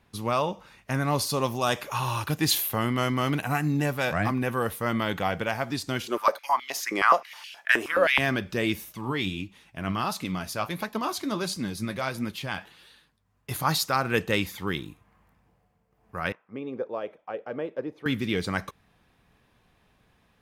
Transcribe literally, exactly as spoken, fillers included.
as well. And then I was sort of like, oh, I got this FOMO moment. And I never, right. I'm never a FOMO guy, but I have this notion of like, oh, I'm missing out. And here I am at day three, and I'm asking myself, in fact, I'm asking the listeners and the guys in the chat, if I started at day three, right? Meaning that like, I, I made, I did three videos and I